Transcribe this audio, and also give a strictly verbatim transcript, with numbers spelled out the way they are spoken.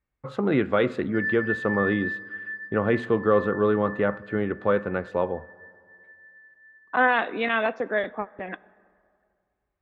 What's some of the advice that you would give to some of these, you know, high school girls that really want the opportunity to play at the next level? Uh, you know, that's a great question.